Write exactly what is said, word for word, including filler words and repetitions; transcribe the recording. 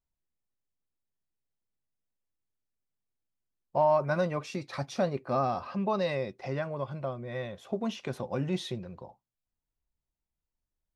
어, 나는 역시 자취하니까 한 번에 대량으로 한 다음에 소분시켜서 얼릴 수 있는 거.